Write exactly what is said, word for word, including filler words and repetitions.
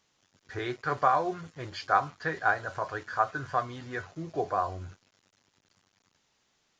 Peter Baum entstammte einer Fabrikantenfamilie Hugo Baum.